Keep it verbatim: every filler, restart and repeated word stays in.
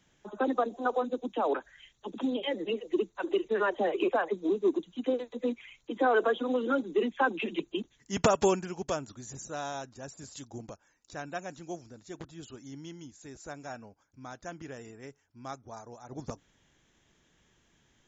pane panisingakwanisa kutaura nokuti nyaya dzinenge dziri pamberi pevatara isati bvunzo kuti titese itaure pachirungu zvinonzi dziri subjudice. Ipapo ndiri kupanzwisisa Justice Chigumba. Chandanga ndichingovhunza ndechekuti izvo imimi sesangano matambira here magwaro ari kubva